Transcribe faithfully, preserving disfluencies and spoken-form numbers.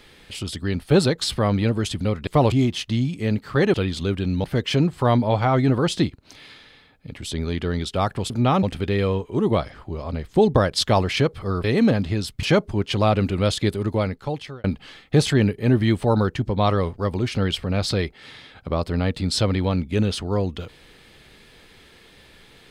Bachelor's degree in physics from the University of Notre Dame. Fellow P H D in creative studies, lived in fiction from Ohio University. Interestingly, during his doctoral studies in Montevideo, Uruguay, on a Fulbright scholarship, or fame, and his ship, which allowed him to investigate the Uruguayan culture and history and interview former Tupamaro revolutionaries for an essay about their nineteen seventy-one Guinness World